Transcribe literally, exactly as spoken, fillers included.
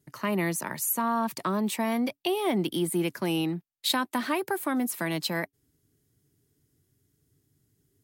Recliners are soft, on-trend, and easy to clean. Shop the high-performance furniture